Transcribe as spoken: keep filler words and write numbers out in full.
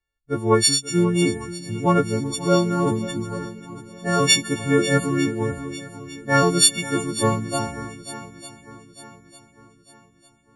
The voices two were here, and one of them was well known to her. Now she could hear every word. Now the speaker was on fire.